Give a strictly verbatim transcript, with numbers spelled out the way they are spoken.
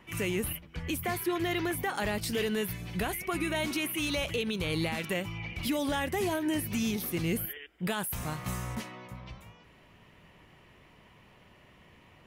Tayız. İstasyonlarımızda araçlarınız Gaspa güvencesiyle emin ellerde. Yollarda yalnız değilsiniz. Gaspa.